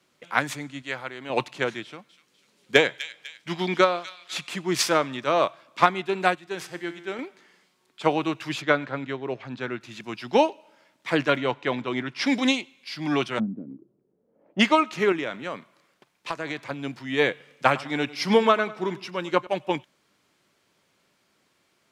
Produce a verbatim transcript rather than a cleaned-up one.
안 생기게 하려면 어떻게 해야 되죠? 네, 누군가 지키고 있어야 합니다. 밤이든 낮이든 새벽이든 적어도 두 시간 간격으로 환자를 뒤집어주고 팔다리, 어깨, 엉덩이를 충분히 주물러줘야 한다는 거예요. 이걸 게을리하면 바닥에 닿는 부위에 나중에는 주먹만한 고름주머니가 뻥뻥